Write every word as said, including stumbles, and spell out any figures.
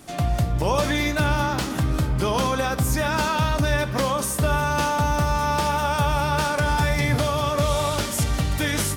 Бо війна, доля ця непроста.